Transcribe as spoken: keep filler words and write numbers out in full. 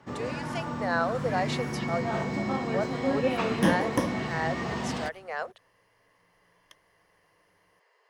Do you think now that I should tell you what motive we had, had in starting out?